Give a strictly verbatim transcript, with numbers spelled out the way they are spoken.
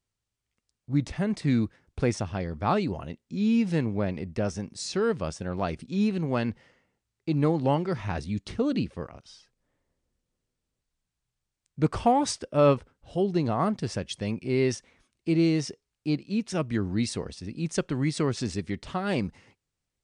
we tend to place a higher value on it, even when it doesn't serve us in our life, even when it no longer has utility for us. The cost of holding on to such thing is it is it eats up your resources. It eats up the resources of your time,